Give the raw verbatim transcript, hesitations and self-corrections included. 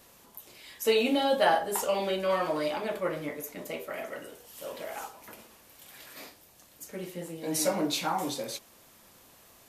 So you know that this only normally, I'm going to pour it in here because it's going to take forever to filter out. It's pretty fizzy. And someone challenged us.